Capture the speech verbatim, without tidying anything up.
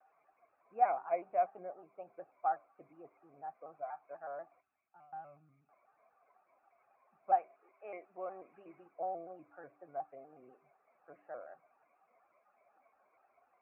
yeah, I definitely think the spark to be a team that goes after her. Um, but it wouldn't be the only person that they need, for sure.